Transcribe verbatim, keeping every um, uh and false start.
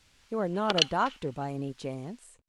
You are not a doctor by any chance?